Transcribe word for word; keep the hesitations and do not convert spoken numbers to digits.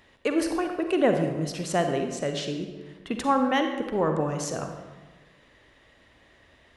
"It was quite wicked of you, Mister Sedley," said she, "to torment the poor boy so."